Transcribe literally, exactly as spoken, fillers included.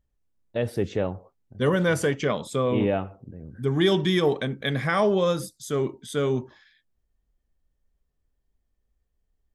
S H L. They were in the S H L. So yeah, the real deal. And and how was so so